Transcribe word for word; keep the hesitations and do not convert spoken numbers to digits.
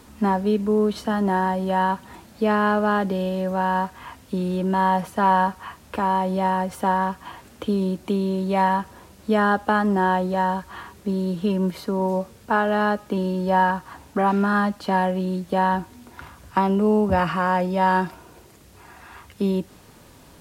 Navibhusanaya Yavadeva Imasa Kayasa Titiya Yapanaya Vihimsu Paratiya Brahmachariya Anugahaya It